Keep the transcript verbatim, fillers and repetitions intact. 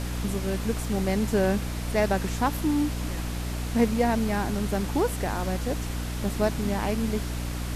unsere Glücksmomente selber geschaffen, weil wir haben ja an unserem Kurs gearbeitet. Das wollten wir eigentlich